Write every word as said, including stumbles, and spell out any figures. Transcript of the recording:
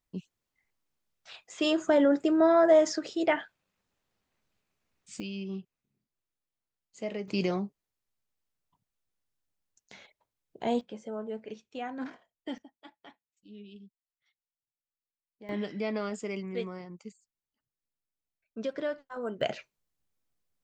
Sí, fue el último de su gira. Sí, se retiró. Ay, que se volvió cristiano. Sí. Ya no, ya no va a ser el mismo de antes. Yo creo que va a volver.